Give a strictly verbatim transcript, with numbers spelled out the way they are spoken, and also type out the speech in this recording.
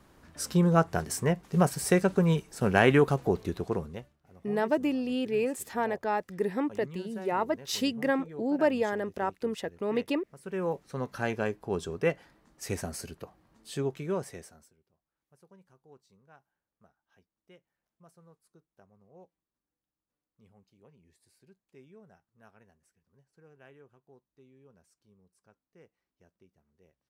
スキームがあったんですね。で、まあ、正確にその来量加工っていうところをね、नवदिल्ली रेलस्थानकात् गृहं प्रति यावत् शीघ्रं ऊबर्यानं प्राप्तुं शक्नोमि किम्? それをその海外工場で生産すると。中国企業は生産すると。そこに加工賃がまあ入って、まあ、その作ったものを日本企業に輸出するっていうような流れなんですけれどもね。それを来量加工っていうようなスキームを使ってやっていたので。